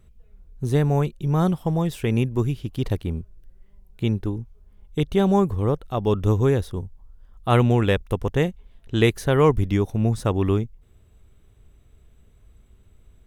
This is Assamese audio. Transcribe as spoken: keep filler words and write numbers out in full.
যে মই ইমান সময় শ্ৰেণীত বহি শিকি থাকিম কিন্তু এতিয়া মই ঘৰত আবদ্ধ হৈ আছো আৰু মোৰ লেপটপতে লেকচাৰৰ ভিডিঅ'সমূহ চাবলৈ